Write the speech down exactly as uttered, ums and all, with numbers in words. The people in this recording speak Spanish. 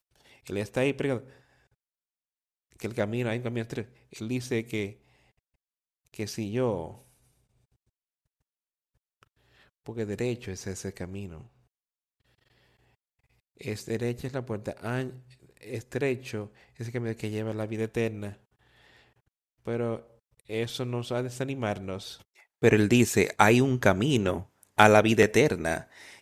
Él está ahí pregado. Que el camino, hay un camino estrecho. Él dice que, que si yo, porque derecho es ese camino. Es derecha es la puerta, an, estrecho es el camino que lleva a la vida eterna. Pero eso nos va a desanimarnos. Pero él dice, hay un camino a la vida eterna.